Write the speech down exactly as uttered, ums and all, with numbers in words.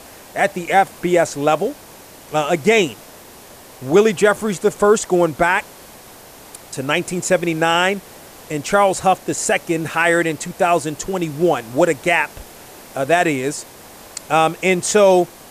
at the F B S level. Uh, again, Willie Jeffries the first, going back to nineteen seventy-nine, and Charles Huff the second, hired in two thousand twenty-one. What a gap uh, that is. Um, and so